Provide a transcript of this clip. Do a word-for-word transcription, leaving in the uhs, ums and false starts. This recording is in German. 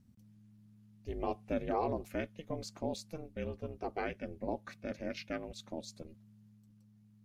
Die Material- und Fertigungskosten bilden dabei den Block der Herstellungskosten.